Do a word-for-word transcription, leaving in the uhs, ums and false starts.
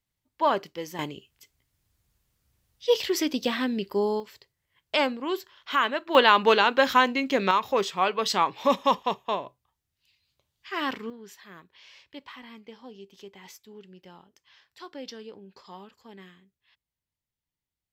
باد بزنید. یک روز دیگه هم میگفت امروز همه بلند بلند بخندین که من خوشحال باشم. هر روز هم به پرنده های دیگه دستور میداد تا به جای اون کار کنن